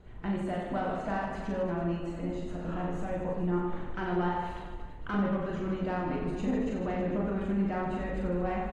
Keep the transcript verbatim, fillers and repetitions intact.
And he said, well, I started to drill now, I need to finish it. I said, I'm sorry, but you're not. And I left. And my brother's running down, it was Churchill Way, my brother was running down Churchill Way.